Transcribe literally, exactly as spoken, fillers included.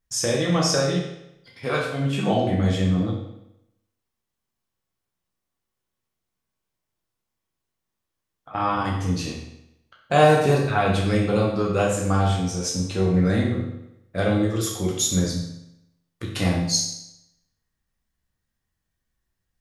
Série é uma série relativamente longa, imagino, né? Ah, entendi. É verdade, lembrando das imagens assim que eu me lembro, eram livros curtos mesmo, pequenos.